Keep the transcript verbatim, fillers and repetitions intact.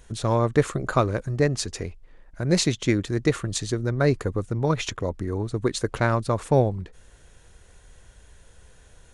are of different colour and density, and this is due to the differences of the makeup of the moisture globules of which the clouds are formed.